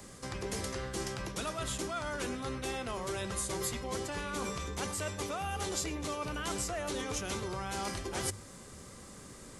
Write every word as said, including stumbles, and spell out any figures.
Well, I wish you were in London or in some seaport town. I'd set my foot on the steamboat and I'd sail the ocean round. I'd